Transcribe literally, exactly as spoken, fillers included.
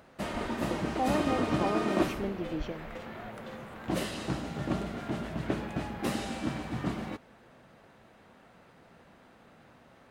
Foreign Manpower Management Division.